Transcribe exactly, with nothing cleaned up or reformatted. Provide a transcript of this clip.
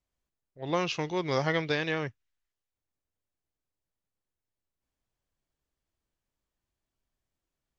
والله مش موجود، ما ده حاجة مضايقاني أوي.